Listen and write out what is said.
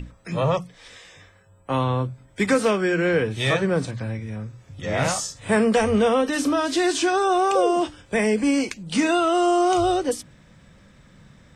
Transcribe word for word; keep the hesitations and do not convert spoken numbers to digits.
Uh-huh. uh, because of you를 yeah. 사비면 잠깐 할게요. Yes. And I know this much is true, baby. You. That's...